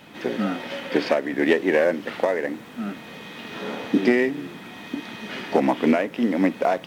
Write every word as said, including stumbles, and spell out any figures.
Que sabiduría irá en el cuadran. Que como que no hay que no me está aquí